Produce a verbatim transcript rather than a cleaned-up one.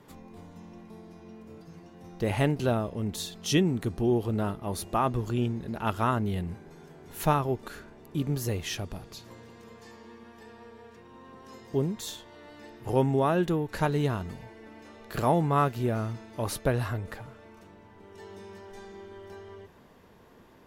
Der Händler und Dschinn-Geborener aus Barburin in Aranien, Faruk ibn Seychabat. Und Romualdo Caleano, Graumagier aus Belhanka.